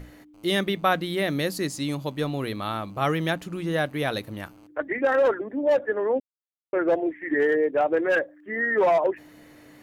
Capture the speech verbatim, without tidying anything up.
A N P ပါတီရဲ့မဲဆွေစည်းရုံးဟောပြောမှုတွေမှာဘာတွေများထူးထူးခြားခြားတွေ့ရလဲခင်ဗျအဓိကတော့လူထုကကျွန်တော်တို့ပြောမှုရှိတယ်ဒါပေမဲ့ကြီးရွာ